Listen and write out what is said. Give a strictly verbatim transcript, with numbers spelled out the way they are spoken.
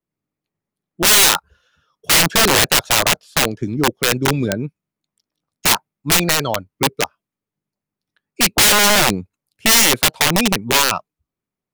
ว่าความช่วยเหลือจากสหรัฐส่งถึงยูเครนดูเหมือนจะไม่แน่นอนหรือเปล่าอีกประเด็นหนึ่งที่สะท้อนให้เห็นว่า